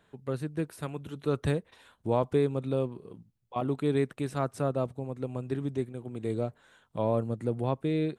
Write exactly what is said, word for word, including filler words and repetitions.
प्रसिद्ध एक समुद्र तट है। वहाँ पे मतलब बालू के रेत के साथ साथ आपको मतलब मंदिर भी देखने को मिलेगा। और मतलब वहाँ पे